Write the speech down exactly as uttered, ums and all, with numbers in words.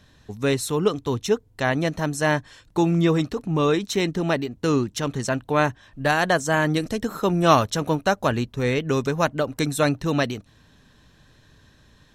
về số lượng tổ chức, cá nhân tham gia cùng nhiều hình thức mới trên thương mại điện tử trong thời gian qua đã đặt ra những thách thức không nhỏ trong công tác quản lý thuế đối với hoạt động kinh doanh thương mại điện tử.